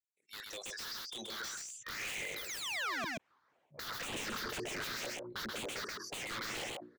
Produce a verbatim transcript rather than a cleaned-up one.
Y entonces tú vas